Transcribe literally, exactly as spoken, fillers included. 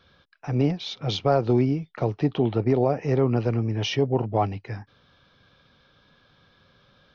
A més, es va adduir que el títol de vila era una denominació borbònica.